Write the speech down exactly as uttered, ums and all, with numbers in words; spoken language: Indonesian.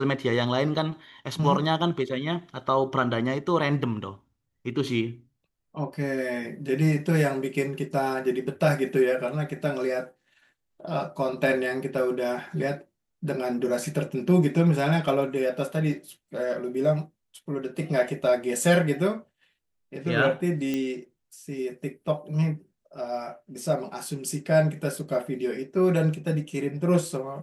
media yang lain kan Hmm. explore-nya kan biasanya atau berandanya itu random toh. Itu sih. Oke, jadi itu yang bikin kita jadi betah gitu ya, karena kita ngelihat eh, konten yang kita udah lihat dengan durasi tertentu gitu. Misalnya kalau di atas tadi kayak lu bilang sepuluh detik nggak kita geser gitu, itu berarti Ya. di si TikTok ini eh, bisa mengasumsikan kita suka video itu dan kita dikirim terus sama